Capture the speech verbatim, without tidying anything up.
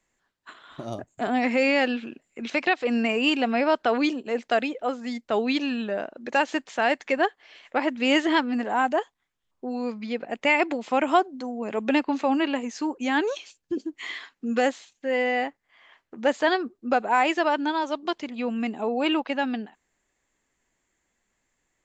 اه. هي ال- الفكرة في ان ايه لما يبقى طويل الطريق، قصدي طويل بتاع ست ساعات كده، الواحد بيزهق من القعدة وبيبقى تعب وفرهد، وربنا يكون في عون اللي هيسوق يعني. بس بس انا ببقى عايزة بقى ان انا اظبط اليوم من اوله كده، من